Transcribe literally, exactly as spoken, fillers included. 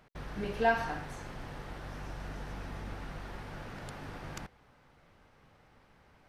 מקלחת,